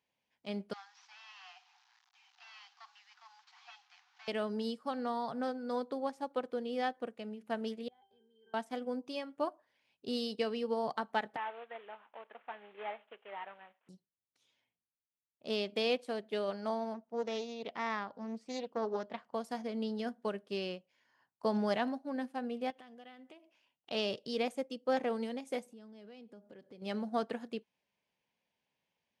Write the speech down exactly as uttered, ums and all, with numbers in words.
Entonces, eh, convive con mucha gente. Pero mi hijo no no no tuvo esa oportunidad porque mi familia emigró hace algún tiempo y yo vivo apartado de los otros familiares que quedaron aquí. Eh, de hecho, yo no pude ir a un circo u otras cosas de niños porque como éramos una familia tan grande, eh, ir a ese tipo de reuniones se hacía un evento, pero teníamos otros tipos